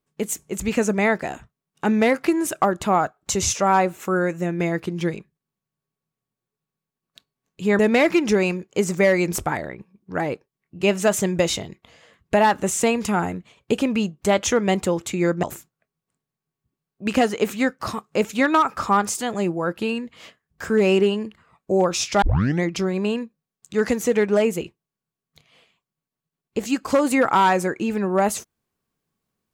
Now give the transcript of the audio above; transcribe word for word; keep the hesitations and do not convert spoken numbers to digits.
It's it's because America. Americans are taught to strive for the American dream. Here, the American dream is very inspiring, right? Gives us ambition. But at the same time, it can be detrimental to your health. Because if you're co- if you're not constantly working, creating, or striving or dreaming, you're considered lazy. If you close your eyes or even rest